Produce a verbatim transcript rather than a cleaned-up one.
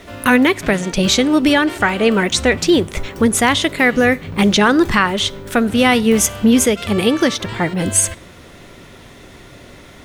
Our next presentation will be on Friday, March thirteenth, when Sasha Kerbler and John Lepage from V I U's Music and English departments